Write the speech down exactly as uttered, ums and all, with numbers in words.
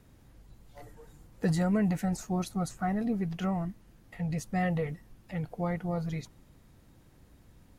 The German defence force was finally withdrawn and disbanded and quiet was restored.